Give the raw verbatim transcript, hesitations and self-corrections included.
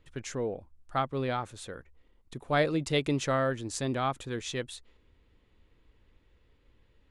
to patrol, properly officered, to quietly take in charge and send off to their ships